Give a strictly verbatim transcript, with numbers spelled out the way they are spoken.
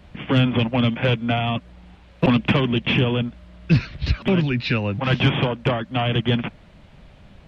friends on when I'm heading out, when I'm totally chilling. Totally chilling. When I just saw Dark Knight again.